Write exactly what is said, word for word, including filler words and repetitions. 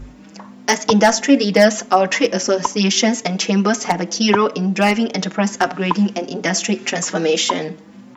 As industry leaders, our trade associations and chambers have a key role in driving enterprise upgrading and industry transformation.